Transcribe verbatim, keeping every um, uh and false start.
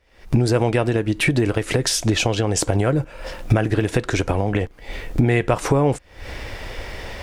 Nous avons gardé l'habitude et le réflexe d'échanger en espagnol, malgré le fait que je parle anglais. Mais parfois, on...